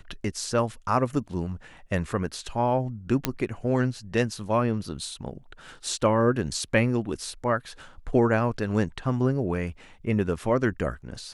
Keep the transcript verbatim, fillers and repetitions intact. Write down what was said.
puffed itself out of the gloom, and from its tall, duplicate horns dense volumes of smoke, starred and spangled with sparks, poured out and went tumbling away into the farther darkness.